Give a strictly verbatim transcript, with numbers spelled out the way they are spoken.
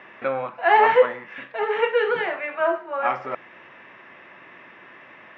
No, one point. I like to look at people phone.